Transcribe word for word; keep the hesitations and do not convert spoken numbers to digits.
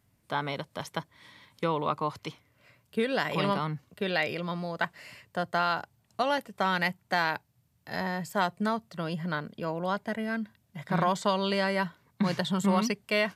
tämä meidät tästä joulua kohti. Kyllä, ilman, kyllä ilman muuta. Tota, oletetaan, että äh, sä oot nauttinut ihanan jouluaterian, ehkä mm. rosollia ja muita sun suosikkeja.